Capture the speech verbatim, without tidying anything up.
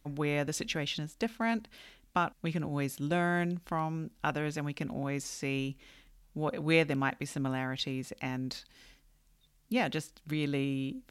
where the situation is different, but we can always learn from others, and we can always see what, where there might be similarities, and yeah, just really